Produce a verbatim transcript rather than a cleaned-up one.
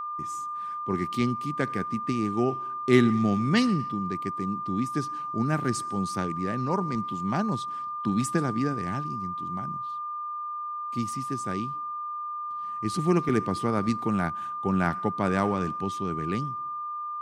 Porque quién quita que a ti te llegó el momentum de que te, tuviste una responsabilidad enorme en tus manos. Tuviste la vida de alguien en tus manos. ¿Qué hiciste ahí? Eso fue lo que le pasó a David con la, con la copa de agua del pozo de Belén.